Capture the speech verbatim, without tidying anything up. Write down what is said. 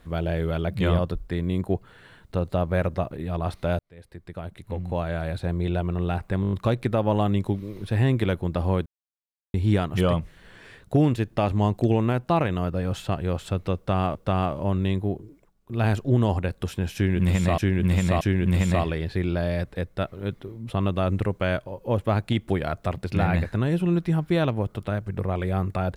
väleyölläkin Joo. ja otettiin niinku tota, verta jalasta ja testitti kaikki koko ajan mm. ja se millä menon lähtee, mutta kaikki tavallaan niinku se henkilökunta hoiti hienosti. Joo. Kun sitten taas mä oon kuullut näitä tarinoita, jossa, jossa tota, on niinku lähes unohdettu sinne synnytyssaliin, synnytyssa, synnytyssaliin silleen, että, että nyt sanotaan, että nyt rupeaa, olisi vähän kipuja, että tarvitsisi lääkettä. No ei sulle nyt ihan vielä voi tuota epiduraalia antaa, että